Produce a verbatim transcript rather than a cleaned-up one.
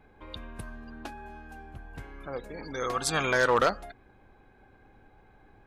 okay, இந்த original லேயரோட